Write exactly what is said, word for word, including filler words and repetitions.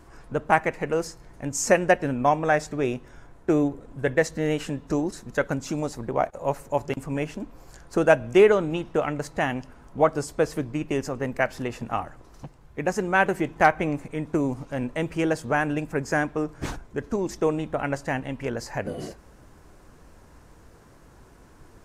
the packet headers and send that in a normalized way to the destination tools, which are consumers of, of, of the information, so that they don't need to understand what the specific details of the encapsulation are. It doesn't matter if you're tapping into an M P L S W A N link, for example, the tools don't need to understand M P L S headers.